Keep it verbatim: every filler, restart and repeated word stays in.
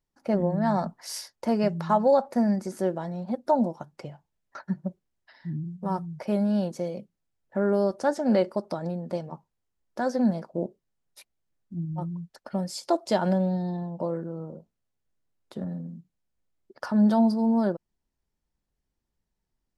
음, 생각해보면 되게 음, 바보 같은 짓을 많이 했던 것 같아요. 막 음, 괜히 이제 별로 짜증 낼 것도 아닌데 막 짜증 내고 막 음, 그런 시덥지 않은 걸로 좀 감정 소모를